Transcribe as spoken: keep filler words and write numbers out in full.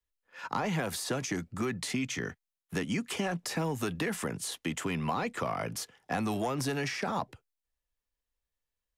I have such a good teacher that you can't tell the difference between my cards and the ones in a shop.